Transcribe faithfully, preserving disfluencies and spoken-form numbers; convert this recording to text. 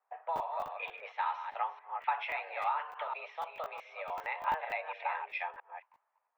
poco il disastro, facendo atto di sottomissione al re di Francia.